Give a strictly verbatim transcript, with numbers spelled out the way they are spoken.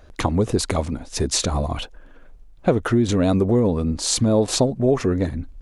"Come with us, Governor," said Starlight. "Have a cruise around the world and smell salt water again."